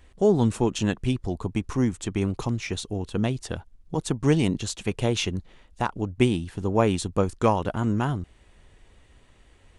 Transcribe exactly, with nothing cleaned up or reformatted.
All unfortunate people could be proved to be unconscious automata. What a brilliant justification that would be for the ways of both God and man!